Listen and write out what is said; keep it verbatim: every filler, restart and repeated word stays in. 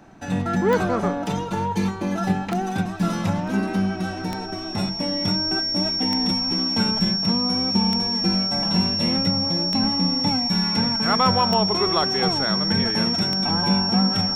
How about one more for good luck, dear Sam? Let me hear you.